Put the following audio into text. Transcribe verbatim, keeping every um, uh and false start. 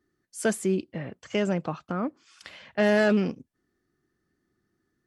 Ça, c'est euh, très important. Euh,